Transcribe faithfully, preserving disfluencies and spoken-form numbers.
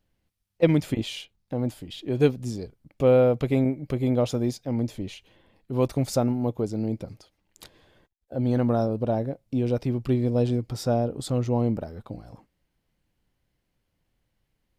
É muito fixe. É muito fixe. Eu devo dizer. Para para quem, para quem gosta disso, é muito fixe. Eu vou-te confessar uma coisa, no entanto. A minha namorada de Braga e eu já tive o privilégio de passar o São João em Braga com ela.